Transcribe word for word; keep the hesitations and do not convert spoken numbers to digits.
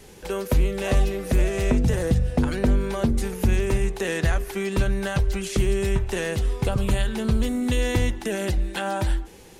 Don't feel elevated, I'm not motivated, I feel unappreciated, got me eliminated. uh.